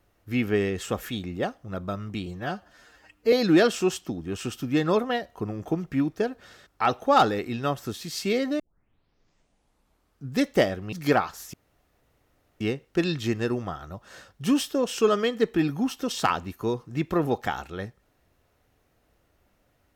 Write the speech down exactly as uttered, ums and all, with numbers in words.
vive sua figlia, una bambina, e lui ha il suo studio, il suo studio enorme con un computer al quale il nostro si siede, determina disgrazie per il genere umano, giusto solamente per il gusto sadico di provocarle.